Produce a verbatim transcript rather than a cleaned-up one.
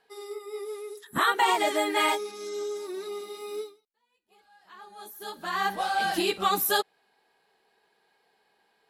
I'm better than that. I will survive and keep on surviving.